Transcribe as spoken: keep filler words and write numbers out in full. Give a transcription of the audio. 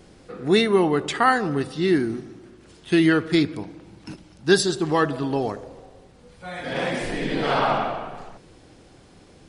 We will return with you to your people. This is the word of the Lord. Thanks be to God.